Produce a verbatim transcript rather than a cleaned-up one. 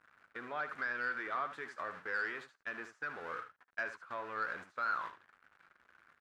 In like manner, the objects are various and dissimilar as color and sound.